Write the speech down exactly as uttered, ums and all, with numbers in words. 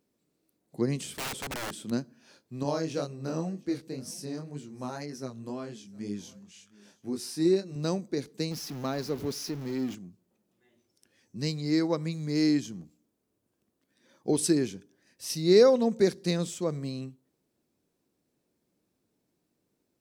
Coríntios fala sobre isso, né? Nós já não pertencemos mais a nós mesmos. Você não pertence mais a você mesmo. Nem eu a mim mesmo. Ou seja, se eu não pertenço a mim,